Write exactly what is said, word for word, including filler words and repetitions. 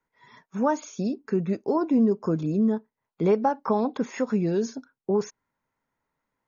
Voici que du haut d'une colline, les Bacchantes furieuses, au